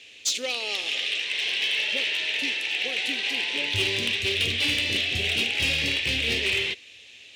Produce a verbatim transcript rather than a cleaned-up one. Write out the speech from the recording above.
Stride. One, two, one, two, three.